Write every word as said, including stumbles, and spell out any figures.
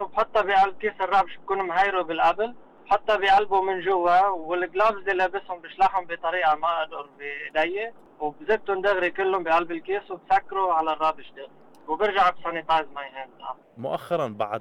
بحطها بقلب كيس الربش بكون مهيره بالقبل، بحطها بقلبه من جوا، والجلافز اللي لابسهم بشلحهم بطريقه ما ادور بايدي، وبزتهم دغري كلهم بقلب الكيس وبسكروا على الرابش دغري، وبرجع بسانيتايز ماي هاند. مؤخرا بعد